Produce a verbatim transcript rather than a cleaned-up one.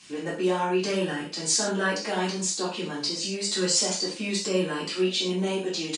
In the B R E Daylight and Sunlight Guidance document is used to assess diffuse daylight reaching a neighbor due